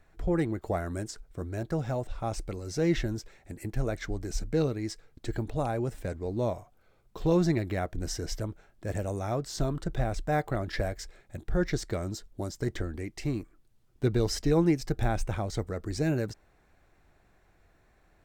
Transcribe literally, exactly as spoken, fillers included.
reporting requirements for mental health hospitalizations and intellectual disabilities to comply with federal law, closing a gap in the system that had allowed some to pass background checks and purchase guns once they turned eighteen. The bill still needs to pass the House of Representatives